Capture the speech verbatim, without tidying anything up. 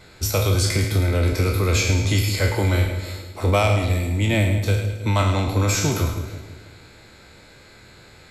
È stato descritto nella letteratura scientifica come probabile, imminente, ma non conosciuto.